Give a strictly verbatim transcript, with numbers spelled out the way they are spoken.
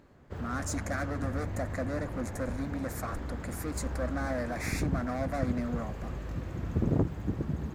Ma a Chicago dovette accadere quel terribile fatto che fece tornare la Scimanova in Europa.